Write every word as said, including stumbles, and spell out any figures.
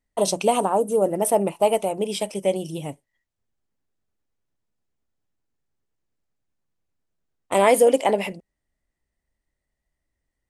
على شكلها العادي ولا مثلا محتاجة تعملي شكل تاني ليها؟ انا عايزة اقولك انا بحب.